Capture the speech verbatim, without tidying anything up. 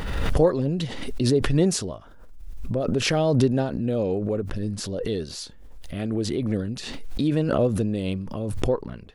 Portland is a peninsula, but the child did not know what a peninsula is, and was ignorant even of the name of Portland.